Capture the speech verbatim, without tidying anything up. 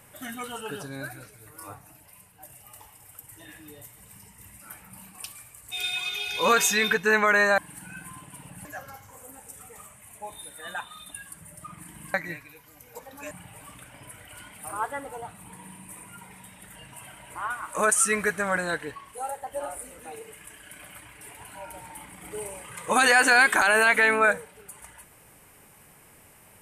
कुछ नहीं ओ सींग कितने बड़े हैं ओ सींग कितने बड़े जाके ओ जैसे खाना जाना कहीं हुआ